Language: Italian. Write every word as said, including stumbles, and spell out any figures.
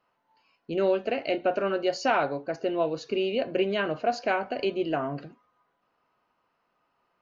Inoltre è il patrono di Assago, Castelnuovo Scrivia, Brignano Frascata e di Langres.